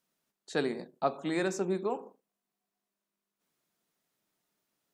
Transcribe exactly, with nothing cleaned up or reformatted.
चलिए अब क्लियर है सभी को।